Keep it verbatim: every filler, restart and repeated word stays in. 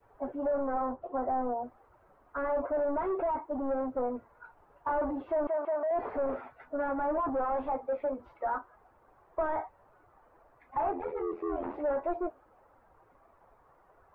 if you don't know what I am. I'm putting Minecraft videos and I'll be showing you around my mobile. I had different stuff, but I had different things, you know, this is